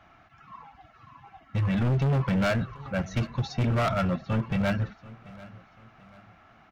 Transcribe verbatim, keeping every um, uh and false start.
En el último penal, Francisco Silva anotó el penal definitivo.